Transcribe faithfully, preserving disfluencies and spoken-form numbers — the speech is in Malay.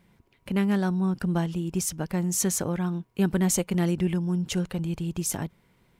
Kenangan lama kembali disebabkan seseorang yang pernah saya kenali dulu munculkan diri di saat